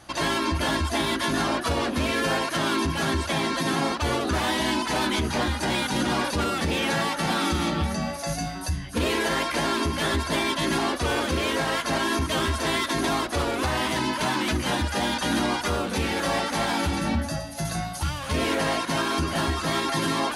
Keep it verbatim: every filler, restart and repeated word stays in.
Come, Constantinople, here I come, Constantinople, I am coming, Constantinople, here I come. Here I come, Constantinople, here I come, Constantinople, I am coming, Constantinople, here I come. Here I come, Constantinople.